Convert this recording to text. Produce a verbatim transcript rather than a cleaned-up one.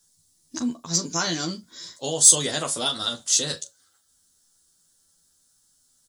I wasn't planning on. Or saw your head off for that matter. Shit.